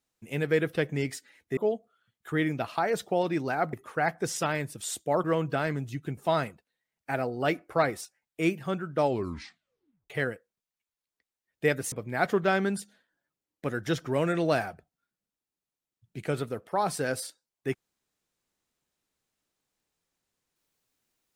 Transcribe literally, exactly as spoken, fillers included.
innovative techniques. They're creating the highest quality lab to crack the science of spark-grown diamonds you can find at a light price, eight hundred dollars carat. They have the same of natural diamonds, but are just grown in a lab. Because of their process, they